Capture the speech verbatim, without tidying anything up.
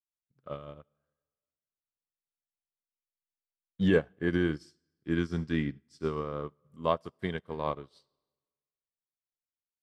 Uh, yeah, it is. It is indeed. So, uh, lots of pina coladas.